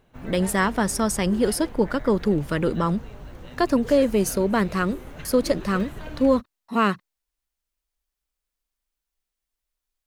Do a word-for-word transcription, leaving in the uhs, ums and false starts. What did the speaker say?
đánh giá và so sánh hiệu suất của các cầu thủ và đội bóng. Các thống kê về số bàn thắng, số trận thắng, thua, hòa,